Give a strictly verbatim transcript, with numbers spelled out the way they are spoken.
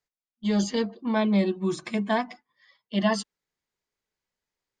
Josep Manel Busquetak eraso